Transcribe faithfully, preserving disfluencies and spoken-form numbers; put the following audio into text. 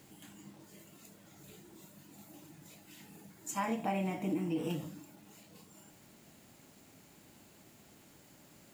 Sali pa rin natin ang liig.